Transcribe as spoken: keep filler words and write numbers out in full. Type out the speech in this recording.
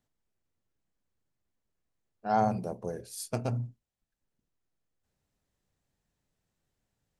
Anda, pues.